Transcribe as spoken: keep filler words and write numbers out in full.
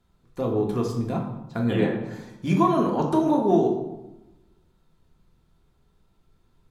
다고 들었습니다. 작년에. 예. 이거는 어떤 거고